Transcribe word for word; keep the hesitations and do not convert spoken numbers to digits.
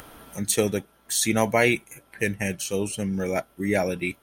Until the Cenobite Pinhead shows him reality.